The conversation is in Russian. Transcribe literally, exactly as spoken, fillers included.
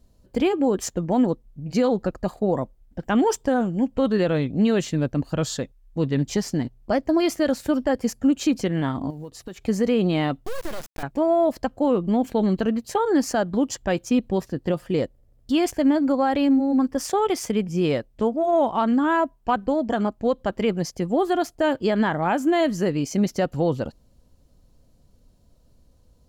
требуют, чтобы он вот делал как-то хором. Потому что, ну, тоддлеры не очень в этом хороши, будем честны. Поэтому, если рассуждать исключительно вот с точки зрения возраста, то в такой, ну, условно, традиционный сад лучше пойти после трех лет. Если мы говорим о Монтессори-среде, то она подобрана под потребности возраста, и она разная в зависимости от возраста.